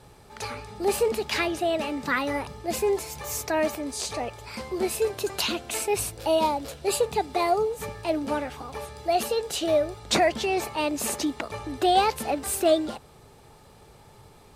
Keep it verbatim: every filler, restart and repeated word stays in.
Listen to Kaizen and Violet. Listen to Stars and Stripes. Listen to Texas and listen to Bells and Waterfalls. Listen to Churches and Steeple. Dance and sing.